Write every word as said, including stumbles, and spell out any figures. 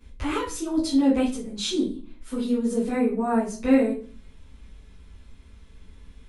Perhaps he ought to know better than she, for he was a very wise bird.